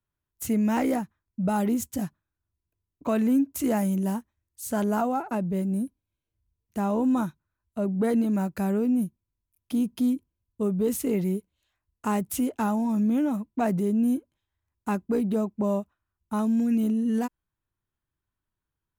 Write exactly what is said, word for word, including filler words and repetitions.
timaya barrister kollington ayinla salawa àbẹ̀ní tahoma ọ̀gbẹ́ni macaroni kìkì òbésèré àti àwọn mìíràn pàdé ní àpéjọpọ̀ àmúniláradá